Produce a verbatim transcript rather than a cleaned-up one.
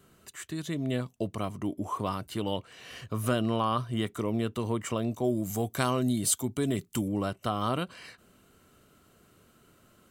čtyři mě opravdu uchvátilo. Venla je kromě toho členkou vokální skupiny Tuuletar,